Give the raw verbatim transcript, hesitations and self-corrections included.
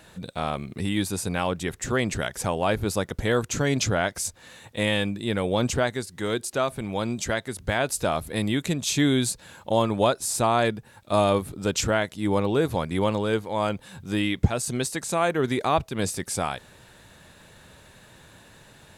Um, he used this analogy of train tracks, how life is like a pair of train tracks, and, you know, one track is good stuff and one track is bad stuff, and you can choose on what side of the track you want to live on. Do you want to live on the pessimistic side or the optimistic side?